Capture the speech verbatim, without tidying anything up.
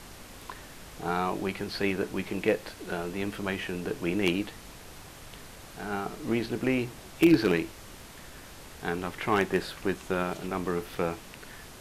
uh, we can see that we can get uh, the information that we need uh, reasonably easily. And I've tried this with uh, a number of uh,